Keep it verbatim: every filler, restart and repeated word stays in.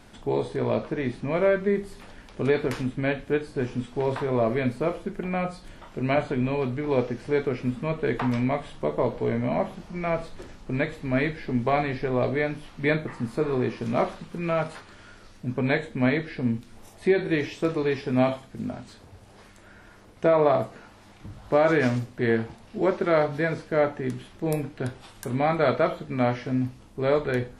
Skolas ielā trīs noraidīts, par lietošanas mērķu precizēšanu Skolas ielā viens apstiprināts, par Mērsegu novada bibliotekas lietošanas noteikumiem un maksas pakalpojumiem apstiprināts, par nekustamā īpašumu Bānīšu ielā vienpadsmit sadalīšanu apstiprināts un par nekustamā īpašumu Ciedrīšu sadalīšanu apstiprināts. Tālāk pārējām pie otrā dienas kārtības punkta par mandātu apstiprināšanu Leldei